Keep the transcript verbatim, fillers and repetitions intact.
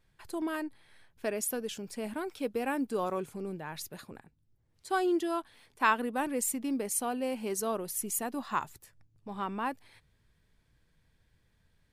حتی من فرستادشون تهران که برن دارالفنون درس بخونن. تا اینجا تقریبا رسیدیم به سال هزار و سیصد و هفت. محمد